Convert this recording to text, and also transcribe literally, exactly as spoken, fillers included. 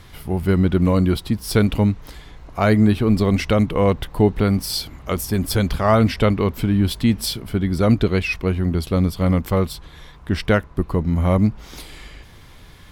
wo wir mit dem neuen Justizzentrum eigentlich unseren Standort Koblenz als den zentralen Standort für die Justiz, für die gesamte Rechtsprechung des Landes Rheinland-Pfalz gestärkt bekommen haben.